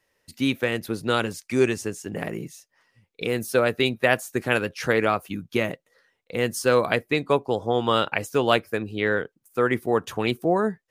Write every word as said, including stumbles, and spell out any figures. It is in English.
defense was not as good as Cincinnati's. And so I think that's the kind of the trade-off you get. And so I think Oklahoma, I still like them here, thirty-four twenty-four.